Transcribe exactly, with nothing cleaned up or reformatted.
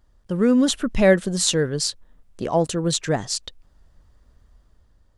The room was prepared for the service. The altar was dressed.